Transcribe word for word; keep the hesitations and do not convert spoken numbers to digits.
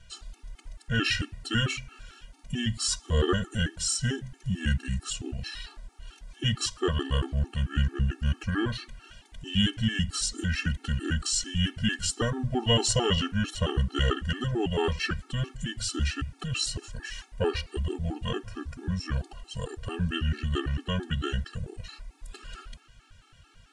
eşittir x kare eksi yedi x olur. X kareler burada birbirini götürüyor. yedi x eşittir eksi yedi x'ten buradan sadece bir tane değer gelir. O da açıktır. X eşittir sıfır. Başka da burada kökümüz yok. Zaten birinci dereceden bir denklem olur.